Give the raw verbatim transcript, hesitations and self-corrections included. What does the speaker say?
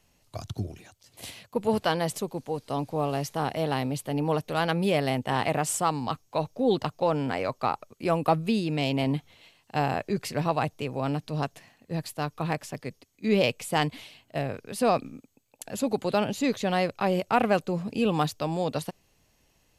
kuulijat. Kun puhutaan näistä sukupuuttoon kuolleista eläimistä, niin mulle tulee aina mieleen tämä eräs sammakko, kultakonna, joka, jonka viimeinen ö, yksilö havaittiin vuonna tuhatyhdeksänsataakahdeksankymmentäyhdeksän. Ö, se on, sukupuuton syyksi on arveltu ilmastonmuutosta.